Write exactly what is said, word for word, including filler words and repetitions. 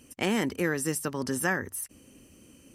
and irresistible desserts.